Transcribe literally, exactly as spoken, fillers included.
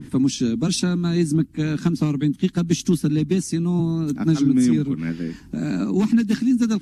فمش برشا، ما يلزمك خمسة وأربعين دقيقه باش توصل لاباس، سينو تنجم تصير. آه واحنا داخلين زاد